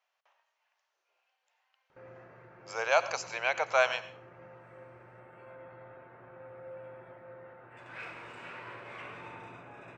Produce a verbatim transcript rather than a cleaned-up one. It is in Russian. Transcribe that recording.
Зарядка с тремя котами.